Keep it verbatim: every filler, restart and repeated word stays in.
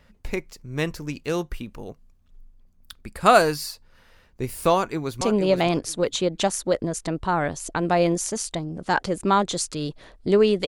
picked mentally ill people because they thought it was... Mo- the it events was... which he had just witnessed in Paris, and by insisting that His Majesty Louis the